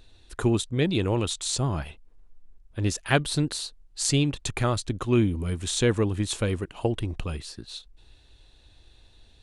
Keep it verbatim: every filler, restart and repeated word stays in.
caused many an honest sigh, and his absence seemed to cast a gloom over several of his favourite halting places.